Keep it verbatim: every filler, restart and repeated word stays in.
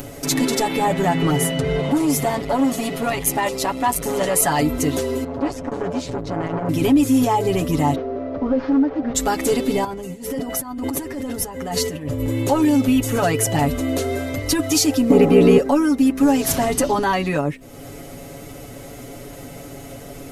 Hiç kaçacak yer bırakmaz. Bu yüzden Oral-B Pro Expert çapraz kıllara sahiptir. Düz kıllı diş fırçalarının giremediği yerlere girer. Ulaşılması güç bakteri plağını yüzde doksan dokuza kadar uzaklaştırır. Oral-B Pro Expert. Türk Diş Hekimleri Birliği Oral-B Pro Expert'i onaylıyor.